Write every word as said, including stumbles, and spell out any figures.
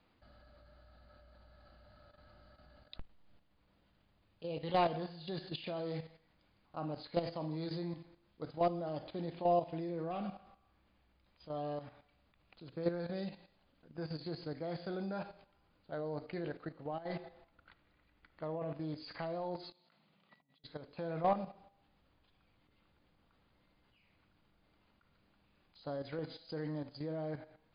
Yeah, today this is just to show you how much gas I'm using with one uh, twenty-five litre run. So just bear with me. This is just a gas cylinder, so we'll give it a quick weigh. Got one of these scales, just going to turn it on. So it's registering at zero